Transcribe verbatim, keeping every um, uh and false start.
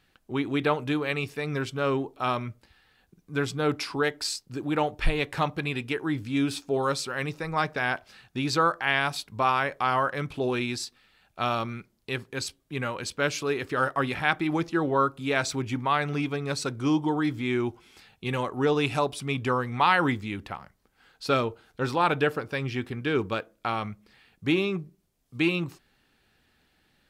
We we don't do anything. There's no um, there's no tricks. That we don't pay a company to get reviews for us or anything like that. These are asked by our employees. Um, if you know, especially if you're, are you happy with your work? Yes. Would you mind leaving us a Google review? You know, it really helps me during my review time. So there's a lot of different things you can do, but um, being being